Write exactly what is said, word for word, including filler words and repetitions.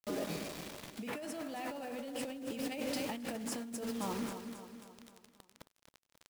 because of lack of evidence showing effect and concerns of harm.